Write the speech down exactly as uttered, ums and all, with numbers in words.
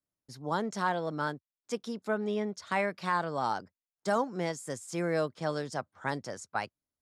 One title a month to keep from the entire catalog. Don't miss The Serial Killer's Apprentice by